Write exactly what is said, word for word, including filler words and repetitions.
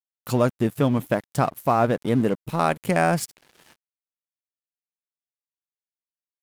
Collective Film Effect Top five at the end of the podcast.